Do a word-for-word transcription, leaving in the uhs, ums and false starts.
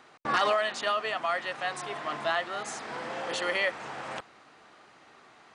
Hi Lauren and Shelby, I'm R J Fensky from Unfabulous. Wish you were here.